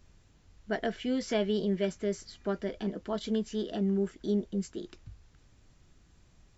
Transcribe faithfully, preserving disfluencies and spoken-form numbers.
but a few savvy investors spotted an opportunity and moved in instead